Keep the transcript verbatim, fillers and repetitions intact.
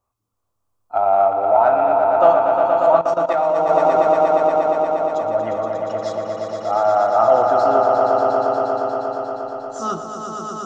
啊、呃，我玩的算是叫中文有点啊，然后就是自。